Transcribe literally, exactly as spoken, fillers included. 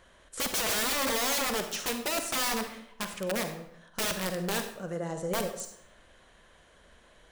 Such a long line of trumpets, and, after all, I have had enough of it as it is.